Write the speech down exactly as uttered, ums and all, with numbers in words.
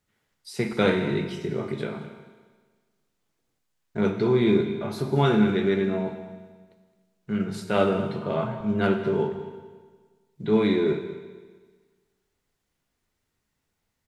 世界で生きてるわけじゃん。なんかどういう、あそこまでのレベルの、うん、スターダムとかになると、どういう